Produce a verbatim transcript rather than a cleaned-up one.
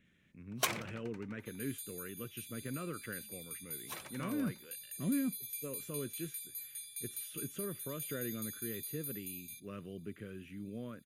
Mm-hmm. How the hell would we make a news story? Let's just make another Transformers movie. You know, oh, yeah. like oh yeah. So so it's just it's it's sort of frustrating on the creativity level because you want